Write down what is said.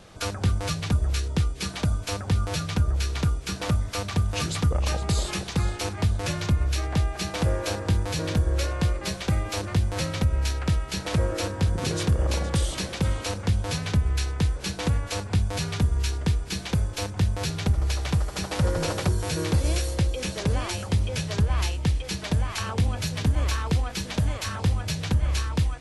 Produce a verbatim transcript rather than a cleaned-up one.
Just bounce. Just bounce.